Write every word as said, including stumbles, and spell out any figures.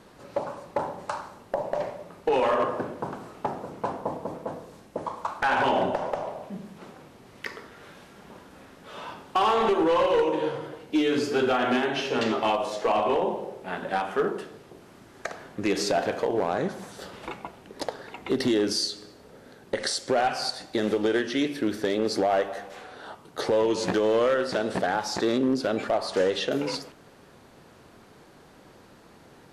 or at home. On the road is the dimension of struggle and effort, the ascetical life. It is expressed in the liturgy through things like closed doors and fastings and prostrations.